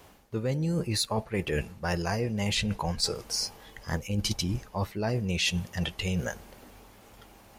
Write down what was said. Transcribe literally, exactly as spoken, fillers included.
The venue is operated by Live Nation Concerts, an entity of Live Nation Entertainment.